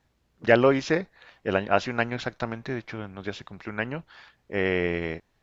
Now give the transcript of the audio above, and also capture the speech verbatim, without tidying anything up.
Ya lo hice el año- hace un año exactamente, de hecho, en unos días se cumplió un año. eh,